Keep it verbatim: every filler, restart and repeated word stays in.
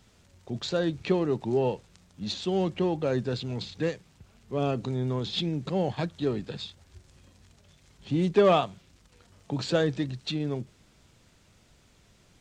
国際協力を一層強化いたしまして、我が国の真価を発揮をいたし、ひいては国際的地位の